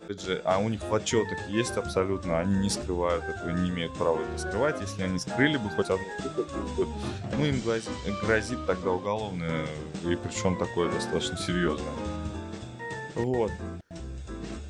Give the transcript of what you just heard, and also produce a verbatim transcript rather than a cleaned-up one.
А у них в отчетах есть абсолютно, они не скрывают этого, не имеют права это скрывать. Если они скрыли бы хоть одну, ну им грозит, грозит тогда уголовное, и причем такое достаточно серьезное. Вот.